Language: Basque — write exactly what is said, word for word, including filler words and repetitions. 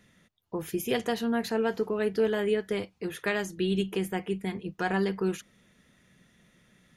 Ofizialtasunak salbatuko gaituela diote euskaraz bihirik ez dakiten iparraldeko euskal...